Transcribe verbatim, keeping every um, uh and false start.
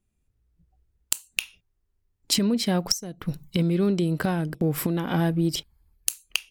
Kimu kyakusatu emirundi nkaaga ofuna abiri.